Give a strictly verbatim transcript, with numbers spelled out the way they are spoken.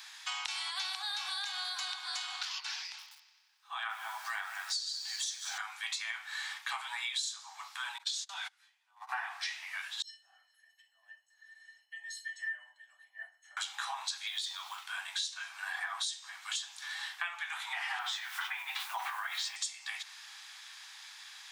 Hi, I'm Hal Brown. This is a new Super Home video covering the use of a wood-burning stove in our lounge here at Super Home fifty-nine. In this video, we'll be looking at the pros and cons of using a wood-burning stove in a house in Great Britain, and we'll be looking at how to clean it and operate it in